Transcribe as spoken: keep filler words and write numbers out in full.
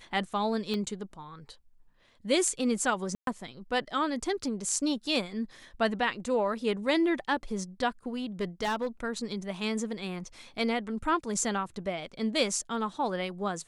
had fallen into the pond. This in itself was nothing, but on attempting to sneak in by the back door, he had rendered up his duckweed-bedabbled person into the hands of an ant, and had been promptly sent off to bed, and this on a holiday was